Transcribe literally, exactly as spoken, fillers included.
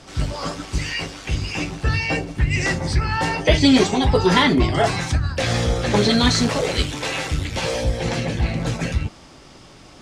The thing is, when I put my hand near it, it comes in nice and quickly.